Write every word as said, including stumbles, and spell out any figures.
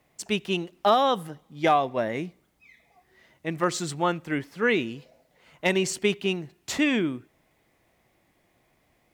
speaking of Yahweh in verses one through three, and he's speaking to